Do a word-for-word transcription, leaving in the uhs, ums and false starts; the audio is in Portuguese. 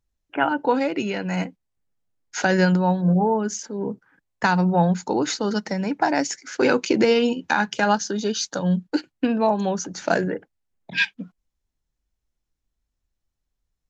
Aquela correria, né? Fazendo o almoço. Tava bom, ficou gostoso até. Nem parece que fui eu que dei aquela sugestão do almoço de fazer.